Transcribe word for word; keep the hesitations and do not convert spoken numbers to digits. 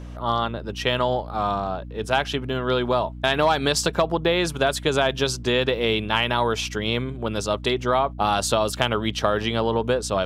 on the channel. Uh, it's actually been doing really well. And I know I missed a couple days, but that's because I just did a nine hour stream when this update dropped. Uh, so I was kind of recharging a little bit. So I